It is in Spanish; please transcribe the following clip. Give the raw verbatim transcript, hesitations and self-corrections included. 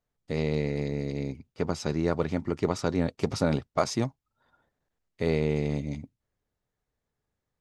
Eh, ¿qué pasaría, por ejemplo, qué pasaría, qué pasa en el espacio? Eh,